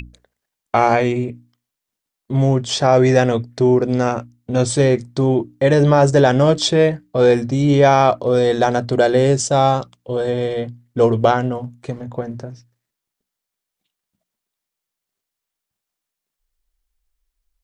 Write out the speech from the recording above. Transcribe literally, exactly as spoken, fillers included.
Hay mucha vida nocturna. No sé, ¿tú eres más de la noche o del día o de la naturaleza o de lo urbano? ¿Qué me cuentas?